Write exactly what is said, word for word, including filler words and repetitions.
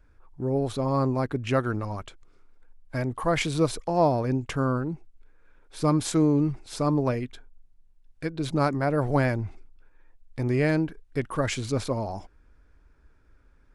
rolls on like a juggernaut, and crushes us all in turn, some soon, some late. It does not matter when. In the end, it crushes us all.